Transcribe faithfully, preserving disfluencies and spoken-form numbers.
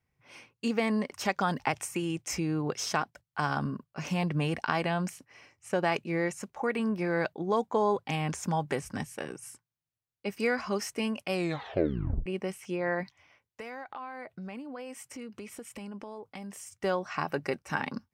Even check on Etsy to shop um, handmade items so that you're supporting your local and small businesses. If you're hosting a party this year, there are many ways to be sustainable and still have a good time.